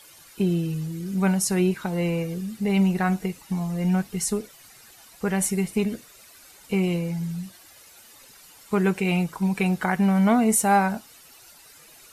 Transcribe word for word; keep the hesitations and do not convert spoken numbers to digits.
Y bueno, soy hija de, de inmigrantes como del norte-sur, por así decirlo. Eh, por lo que como que encarno, ¿no? Esa,